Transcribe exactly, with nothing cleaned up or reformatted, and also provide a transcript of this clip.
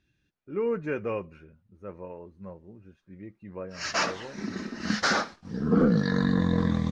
"Ludzie dobrzy!" zawołał znowu, życzliwie kiwając głową.